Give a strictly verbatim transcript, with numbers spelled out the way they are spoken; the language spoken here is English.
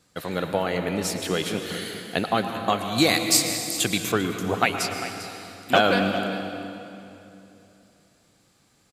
if I'm going to buy him in this situation, and I've, I've yet to be proved right. Okay. Um,